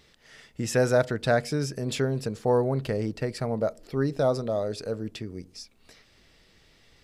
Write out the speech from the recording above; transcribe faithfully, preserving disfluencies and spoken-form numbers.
He says after taxes, insurance, and four oh one k, he takes home about three thousand dollars every two weeks.